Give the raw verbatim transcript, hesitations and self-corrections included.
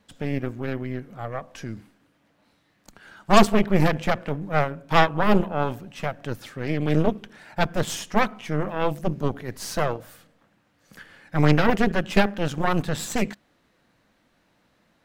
speed of where we are up to. Last week we had chapter uh, part one of chapter three, and we looked at the structure of the book itself. And we noted that chapters one to six